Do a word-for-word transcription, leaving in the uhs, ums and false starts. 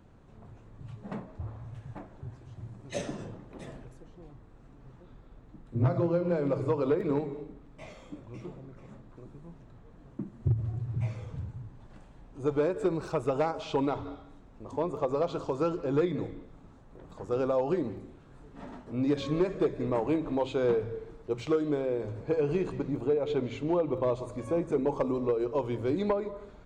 מה גורם להם לחזור אלינו? זה בעצם חזרה שונה, נכון? זה חזרה שחוזר אלינו, חוזר אל ההורים. יש נתק עם ההורים, כמו שרב שלוים העריך בדברי השם שמואל בפרשת כי תצא, מוחלו לו אבי ואימוי,